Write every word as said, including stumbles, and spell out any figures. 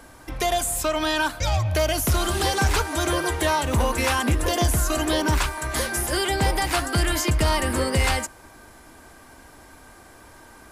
तेरे सुर में ना तेरे सुर में ना गब्बरू नू प्यार हो गया नी तेरे सुर में ना सुर में दा गब्बरू शिकार हो गया।